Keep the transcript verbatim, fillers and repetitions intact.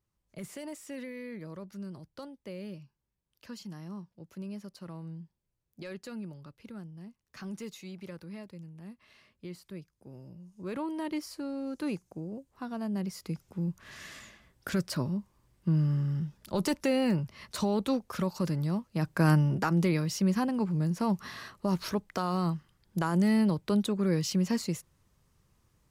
에스엔에스를 여러분은 어떤 때에 켜시나요? 오프닝에서처럼 열정이 뭔가 필요한 날, 강제 주입이라도 해야 되는 날일 수도 있고, 외로운 날일 수도 있고, 화가 난 날일 수도 있고, 그렇죠. 음, 어쨌든 저도 그렇거든요. 약간 남들 열심히 사는 거 보면서 와, 부럽다. 나는 어떤 쪽으로 열심히 살 수